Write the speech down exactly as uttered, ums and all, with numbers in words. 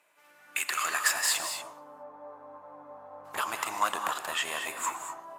et de relaxation. Permettez-moi de partager avec vous